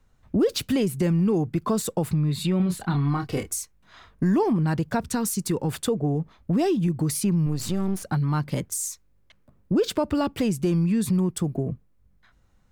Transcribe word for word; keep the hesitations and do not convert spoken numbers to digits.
which place them know because of museums and markets. Lome na the capital city of Togo, where you go see museums and markets. Which popular place them use know Togo?